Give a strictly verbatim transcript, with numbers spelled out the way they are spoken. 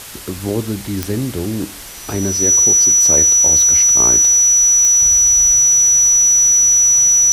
wurde die Sendung eine sehr kurze Zeit ausgestrahlt.